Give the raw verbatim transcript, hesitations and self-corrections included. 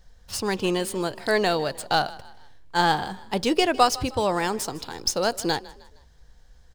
Martinez and let her know what's up. Uh, I do get to boss people around sometimes, so that's not